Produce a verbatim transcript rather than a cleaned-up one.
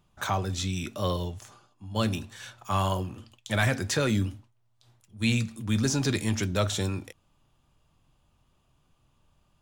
psychology of money. Um, and I have to tell you, we we listened to the introduction